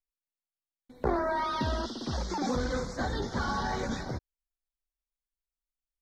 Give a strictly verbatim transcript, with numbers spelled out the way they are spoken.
Word seven five.